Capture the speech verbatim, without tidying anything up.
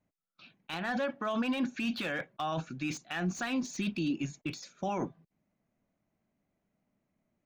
Another prominent feature of this ancient city is its fort.